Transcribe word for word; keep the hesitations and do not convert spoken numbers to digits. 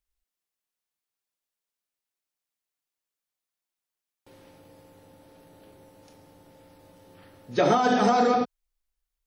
जहां जहां